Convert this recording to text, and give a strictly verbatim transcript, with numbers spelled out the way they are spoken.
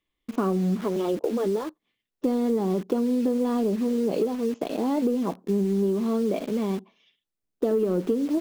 Phòng hàng ngày của mình á, cho nên là trong tương lai thì Hương nghĩ là Hương sẽ đi học, ừm, nhiều hơn để mà trau dồi kiến thức.